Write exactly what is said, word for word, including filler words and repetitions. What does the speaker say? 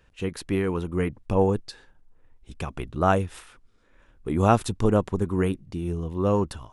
Shakespeare was a great poet. He copied life. But you have to put up with a great deal of low talk.